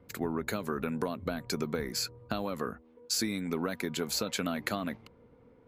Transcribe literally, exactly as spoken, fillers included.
were recovered and brought back to the base. However, seeing the wreckage of such an iconic